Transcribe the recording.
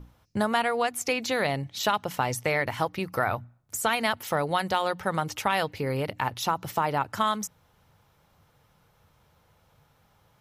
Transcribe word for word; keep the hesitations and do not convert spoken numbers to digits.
No matter what stage you're in, Shopify's there to help you grow. Sign up for a one dollar per month trial period at shopify dot com.